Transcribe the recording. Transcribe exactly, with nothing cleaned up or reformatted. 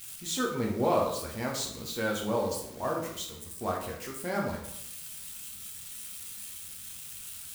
He certainly was the handsomest as well as the largest of the flycatcher family.